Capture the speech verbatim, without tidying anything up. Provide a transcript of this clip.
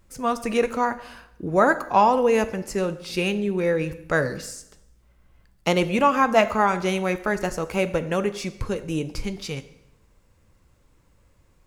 six months to get a car, work all the way up until January first. And if you don't have that car on January first, that's okay. But know that you put the intention